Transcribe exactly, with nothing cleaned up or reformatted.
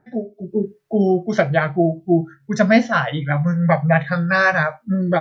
กูกูกูกูกูสัญญากูกูกูจะไม่สายอีกแล้วมึงแบบนัดครั้งหน้านะมึงแบบ